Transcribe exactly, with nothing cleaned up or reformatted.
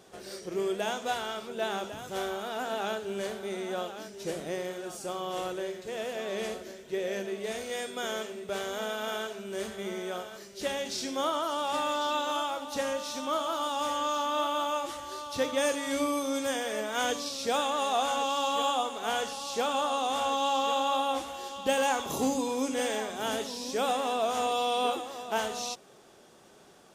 رو لبم لبخند نمیاد، چهل ساله که گریه من بند نمیاد. چشمام چشمام چه گریونه از شام از شام، دلم خونه از شام از